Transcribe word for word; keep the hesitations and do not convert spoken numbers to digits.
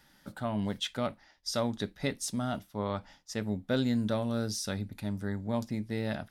dot com, which got sold to PetSmart for several billion dollars. So he became very wealthy there.